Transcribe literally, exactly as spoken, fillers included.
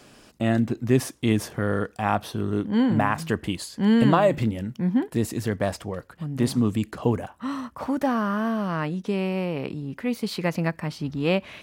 And this is her absolute mm. masterpiece. Mm. In my opinion, mm-hmm. this is her best work. 뭔데요? This movie, Coda. 코다. 이게 이 크리스 씨가 생각하시기에